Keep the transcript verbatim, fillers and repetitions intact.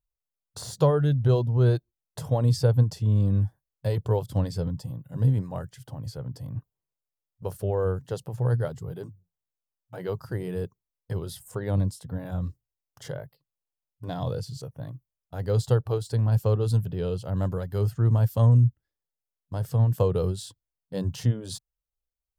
started BuildWitt twenty seventeen, April of twenty seventeen, or maybe March of twenty seventeen, before, just before I graduated. I go create it. It was free on Instagram. Check. Now this is a thing. I go start posting my photos and videos. I remember I go through my phone, my phone photos and choose